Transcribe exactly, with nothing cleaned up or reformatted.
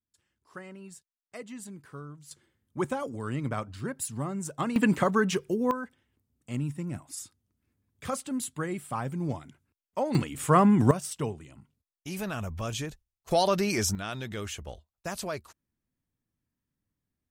crannies, edges, and curves without worrying about drips, runs, uneven coverage, or anything else. Custom Spray five in one. Only from Rust-Oleum. Even on a budget, quality is non-negotiable. That's why